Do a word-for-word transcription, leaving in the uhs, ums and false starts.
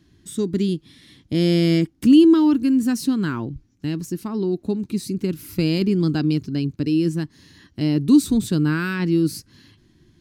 sobre é, clima organizacional, né? Você falou como que isso interfere no andamento da empresa, é, dos funcionários.